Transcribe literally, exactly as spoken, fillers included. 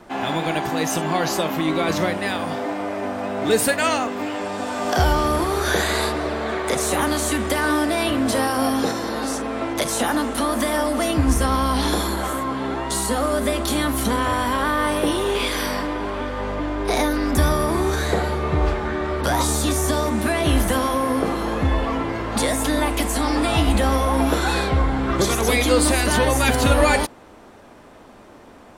And we're gonna play some hard stuff for you guys right now. Listen up! Oh, they're trying to shoot down angels. They're trying to pull their wings off so they can't fly. And oh, but she's so brave though, just like a tornado. We're gonna wave those hands from the left to the right.